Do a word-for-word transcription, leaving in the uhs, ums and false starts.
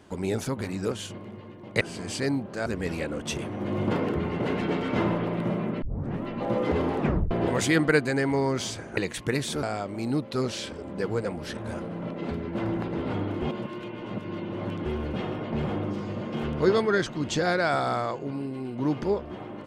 Comienzo, queridos, el sesenta de medianoche. Como siempre tenemos el expreso a minutos de buena música. Hoy vamos a escuchar a un grupo